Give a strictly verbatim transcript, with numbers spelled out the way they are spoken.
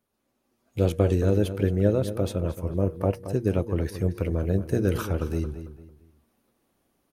Las variedades premiadas pasan a formar parte de la colección permanente del jardín.